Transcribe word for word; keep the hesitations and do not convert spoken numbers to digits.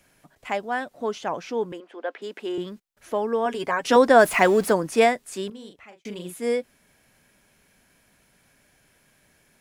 台湾或少数民族的批评。佛罗里达州的财务总监吉米·派屈尼斯